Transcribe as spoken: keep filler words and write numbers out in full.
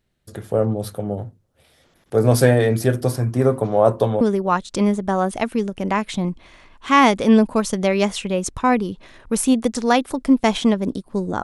que fuéramos como, pues no sé, en cierto sentido como átomos. Really watched in Isabella's every look and action, had, in the course of their yesterday's party, received the delightful confession of an equal love.